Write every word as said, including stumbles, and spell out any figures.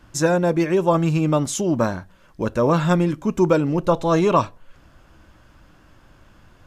زان بعظمه منصوبا وتوهم الكتب المتطايرة